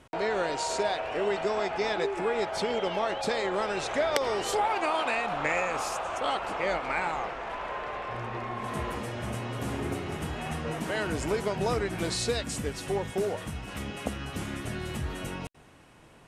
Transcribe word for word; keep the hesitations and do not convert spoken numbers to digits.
Ramirez set. Here we go again at three and two to Marte. Runners go. Swung on and missed. Took him out. Mariners leave him loaded in the sixth. It's four four.